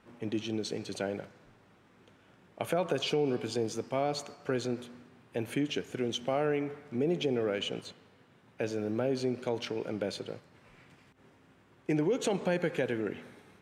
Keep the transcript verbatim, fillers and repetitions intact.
Indigenous entertainer. I felt that Sean represents the past, present and future through inspiring many generations as an amazing cultural ambassador. In the Works on Paper category,